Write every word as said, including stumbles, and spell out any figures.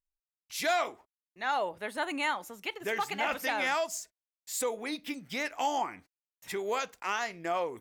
Joe! No, there's nothing else. Let's get to this there's fucking episode. There's nothing else? So we can get on to what I know